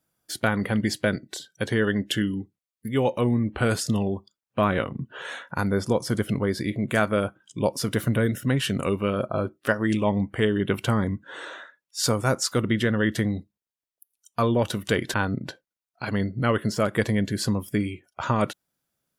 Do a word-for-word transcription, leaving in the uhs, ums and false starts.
span can be spent adhering to your own personal biome, and there's lots of different ways that you can gather lots of different information over a very long period of time. So that's got to be generating a lot of data, and I mean, now we can start getting into some of the hard